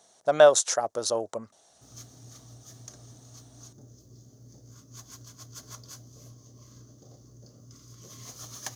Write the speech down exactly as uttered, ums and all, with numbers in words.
The mouse trap is open.